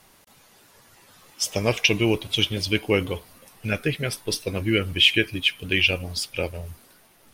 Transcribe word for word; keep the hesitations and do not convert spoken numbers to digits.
"Stanowczo było to coś niezwykłego i natychmiast postanowiłem wyświetlić podejrzaną sprawę."